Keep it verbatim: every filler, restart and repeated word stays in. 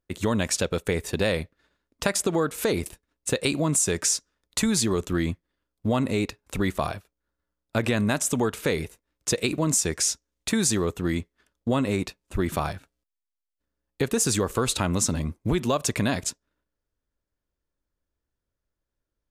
Take your next step of faith today. Text the word FAITH to eight one six, two zero three, one eight three five. Again, that's the word FAITH to eight one six, two zero three, one eight three five. If this is your first time listening, we'd love to connect.